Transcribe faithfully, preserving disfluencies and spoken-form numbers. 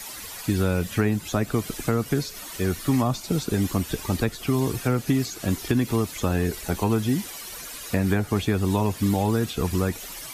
He's a trained psychotherapist. He has two masters in cont contextual therapies and clinical psy psychology, and therefore she has a lot of knowledge of like